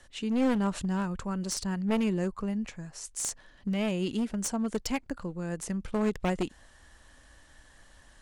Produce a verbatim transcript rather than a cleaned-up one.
She knew enough now to understand many local interests, nay, even some of the technical words employed by the